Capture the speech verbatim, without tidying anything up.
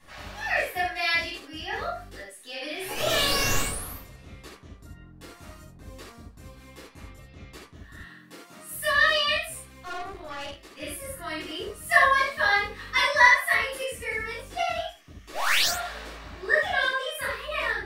There's the magic wheel. Let's give it a spin. Science! Oh boy, this is going to be so much fun. I love science experiments, Jenny. Look at all these I have.